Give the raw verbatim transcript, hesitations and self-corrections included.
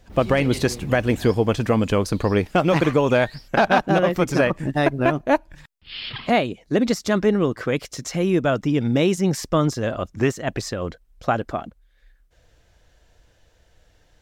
My brain was just rattling through a whole bunch of drummer jokes and probably, I'm not going to go there no, for today. No. Hey, let me just jump in real quick to tell you about the amazing sponsor of this episode, Platypod.